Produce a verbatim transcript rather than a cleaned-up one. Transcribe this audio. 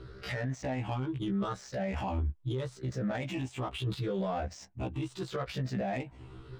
Can stay home, you must stay home. Yes, it's a major disruption to your lives, but this disruption today